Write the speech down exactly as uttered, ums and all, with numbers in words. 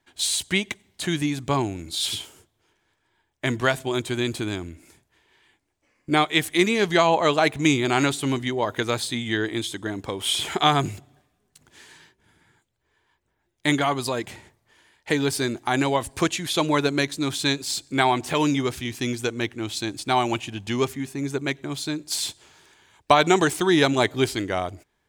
speak to these bones, and breath will enter into them. Now, if any of y'all are like me, and I know some of you are because I see your Instagram posts, um, and God was like, hey, listen, I know I've put you somewhere that makes no sense. Now I'm telling you a few things that make no sense. Now I want you to do a few things that make no sense. By number three, I'm like, listen, God,